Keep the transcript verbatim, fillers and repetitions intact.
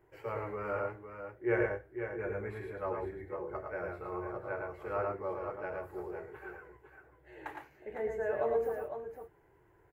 So, uh, uh, yeah, yeah, yeah, the missus obviously got cut down, so I cut down, so I got cut down for them. Okay, so on the top, on the top.